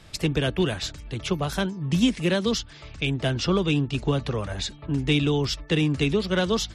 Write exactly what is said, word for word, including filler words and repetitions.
Las temperaturas, de hecho, bajan diez grados en tan solo veinticuatro horas. De los treinta y dos grados